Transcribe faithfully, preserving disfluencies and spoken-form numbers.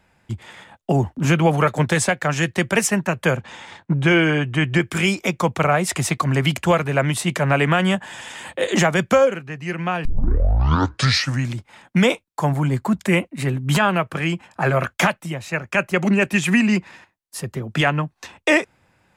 Oh, je dois vous raconter ça quand j'étais présentateur de, de, de prix Eco-Preis, que c'est comme les victoires de la musique en Allemagne. J'avais peur de dire mal Buniatishvili. Mais, quand vous l'écoutez, j'ai bien appris. Alors, Katia, chère Katia Buniatishvili, c'était au piano. Et